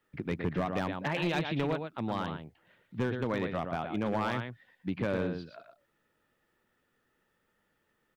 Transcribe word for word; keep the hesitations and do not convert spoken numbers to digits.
They could drop down. Actually, actually, you know what? I'm lying. There's no way they drop out. You know why? Because